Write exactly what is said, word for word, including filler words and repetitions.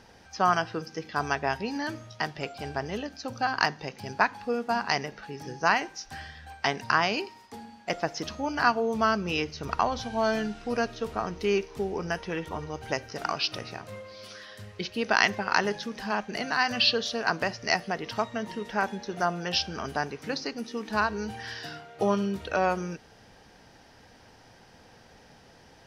zweihundertfünfzig Gramm Margarine, ein Päckchen Vanillezucker, ein Päckchen Backpulver, eine Prise Salz, ein Ei, etwas Zitronenaroma, Mehl zum Ausrollen, Puderzucker und Deko und natürlich unsere Plätzchenausstecher. Ich gebe einfach alle Zutaten in eine Schüssel, am besten erstmal die trockenen Zutaten zusammenmischen und dann die flüssigen Zutaten und ähm,